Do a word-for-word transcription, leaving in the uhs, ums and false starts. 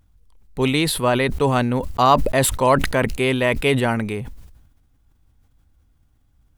Police ਵਾਲੇ ਤੁਹਾਨੂੰ ਆਪ ਐਸਕੌਰਟ ਕਰਕੇ ਲੈ ਕੇ ਜਾਣਗੇ.